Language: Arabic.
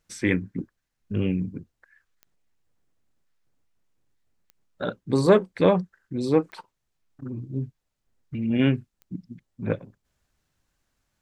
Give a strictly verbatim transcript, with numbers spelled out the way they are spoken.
الصين. مم. آه، بالظبط اه. بالظبط. مم. مم. لا.